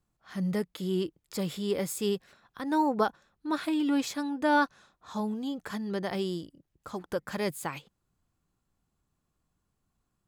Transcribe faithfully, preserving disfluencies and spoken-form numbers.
ꯍꯟꯗꯛꯀꯤ ꯆꯍꯤ ꯑꯁꯤ ꯑꯅꯧꯕ ꯃꯍꯩꯂꯣꯏꯁꯪꯗ ꯍꯧꯅꯤ ꯈꯟꯕꯗ ꯑꯩ ꯈꯧꯇꯛ ꯈꯔ ꯆꯥꯏ꯫